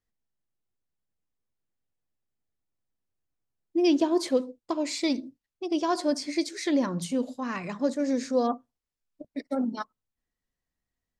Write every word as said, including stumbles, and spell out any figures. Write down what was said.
那个要求倒是那个要求其实就是两句话，然后就是说就是说你要